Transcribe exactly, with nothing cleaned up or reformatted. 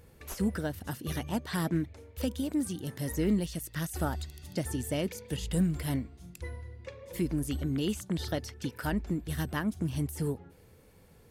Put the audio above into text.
Zugriff auf Ihre App haben, vergeben Sie Ihr persönliches Passwort, das Sie selbst bestimmen können. Fügen Sie im nächsten Schritt die Konten Ihrer Banken hinzu.